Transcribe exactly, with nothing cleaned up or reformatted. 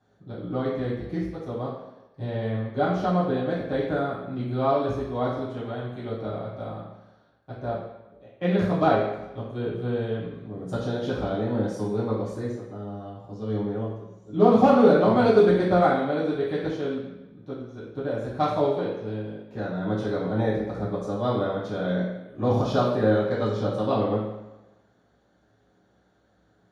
לא הייתי הייטקיסט בצבא, גם שם באמת אתה היית נגרר לסיטואציות שבהן כאילו אתה, אתה, אתה, אין לך בית. במצד שני כשחיילים סוגרים בבסיס, אתה חוזר יומיות. לא נכון, אני לא אומר את זה בקטע רע, אני אומר את זה בקטע של, אתה יודע, זה ככה עובד. כן, האמת שגם אני הייתי תחת בצבא, והאמת שלא חשבתי על הקטע הזה של הצבא, באמת.